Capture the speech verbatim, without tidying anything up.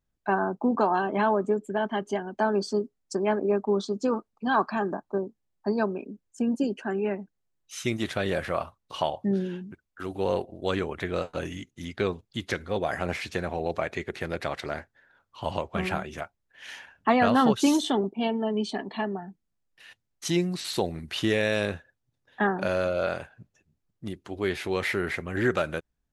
呃 Google 啊，然后我就知道他讲的到底是怎样的一个故事，就挺好看的，对，很有名，《星际穿越》。星际穿越是吧？好，嗯，如果我有这个呃一一个一整个晚上的时间的话，我把这个片子找出来，好好观赏哦，一下。还有那种然后惊悚片呢，你喜欢看吗？惊悚片，啊，呃，你不会说是什么日本的